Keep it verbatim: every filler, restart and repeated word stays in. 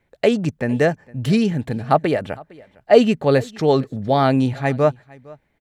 ꯑꯩꯒꯤ ꯇꯟꯗ ꯘꯤ ꯍꯟꯊꯅ ꯍꯥꯞꯄ ꯌꯥꯗ꯭ꯔꯥ? ꯑꯩꯒꯤ ꯀꯣꯂꯦꯁꯇ꯭ꯔꯣꯜ ꯋꯥꯡꯉꯤ ꯍꯥꯏꯕ